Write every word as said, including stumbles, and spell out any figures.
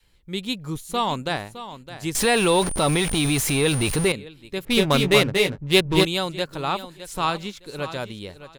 मिगी गुस्सा औंदा ऐ जिसलै लोक तमिल टी वी सीरियल दिखदे न ते फ्ही मनदे न जे दुनिया उं'दे खलाफ साजश रचा दी ऐ।